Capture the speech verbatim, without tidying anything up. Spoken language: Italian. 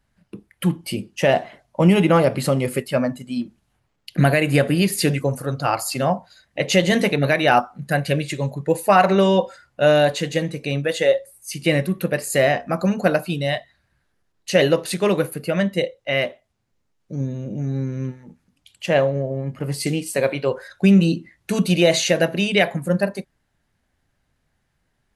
tutti, cioè ognuno di noi ha bisogno effettivamente di magari di aprirsi o di confrontarsi, no? E c'è gente che magari ha tanti amici con cui può farlo, eh, c'è gente che invece si tiene tutto per sé, ma comunque alla fine, cioè, lo psicologo effettivamente è un, un- cioè, un professionista, capito? Quindi tu ti riesci ad aprire, a confrontarti.